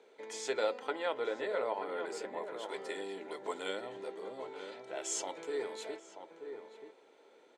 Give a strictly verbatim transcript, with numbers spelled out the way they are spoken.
C'est la première de l'année, alors euh, laissez-moi vous souhaiter le bonheur d'abord, la santé ensuite.